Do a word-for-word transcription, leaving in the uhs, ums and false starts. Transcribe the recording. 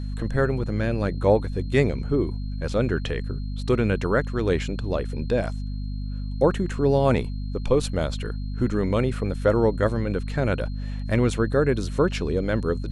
compared him with a man like Golgotha Gingham who, as Undertaker, stood in a direct relation to life and death. Or to Trelawney, the postmaster, who drew money from the federal government of Canada and was regarded as virtually a member of the